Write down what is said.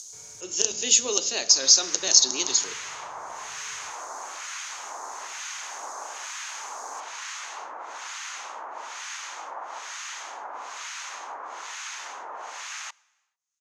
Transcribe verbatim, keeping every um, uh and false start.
The visual effects are some of the best in the industry.